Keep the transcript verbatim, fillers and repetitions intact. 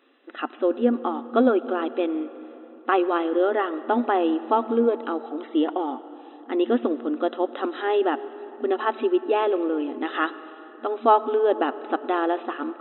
ขับโซเดียมออกก็เลยกลายเป็นไตวายเรื้อรังต้องไปฟอกเลือดเอาของเสียออกอันนี้ก็ส่งผลกระทบทำให้แบบคุณภาพชีวิตแย่ลงเลยนะคะต้องฟอกเลือดแบบสัปดาห์ละสาม